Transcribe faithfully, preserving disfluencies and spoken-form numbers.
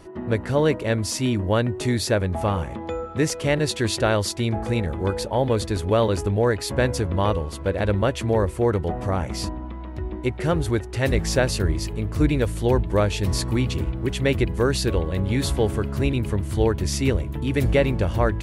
McCulloch M C one two seven five. This canister-style steam cleaner works almost as well as the more expensive models but at a much more affordable price. It comes with ten accessories, including a floor brush and squeegee, which make it versatile and useful for cleaning from floor to ceiling, even getting to hard